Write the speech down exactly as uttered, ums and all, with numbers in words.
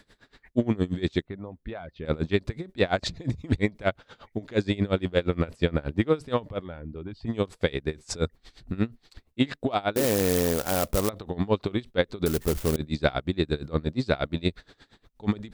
Uno invece che non piace alla gente che piace diventa un casino a livello nazionale. Di cosa stiamo parlando? Del signor Fedez, mh? il quale ha parlato con molto rispetto delle persone disabili e delle donne disabili come di